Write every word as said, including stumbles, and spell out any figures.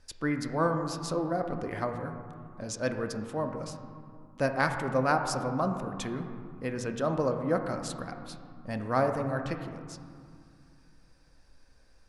This breeds worms so rapidly, however, as Edwards informed us, that after the lapse of a month or two, it is a jumble of yucca scraps and writhing articulates.